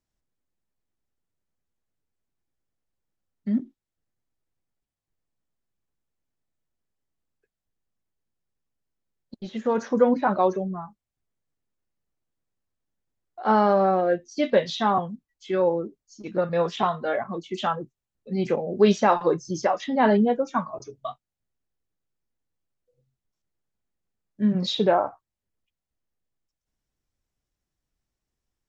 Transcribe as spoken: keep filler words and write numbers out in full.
嗯，你是说初中上高中吗？呃，基本上只有几个没有上的，然后去上的那种卫校和技校，剩下的应该都上高中了。嗯，是的。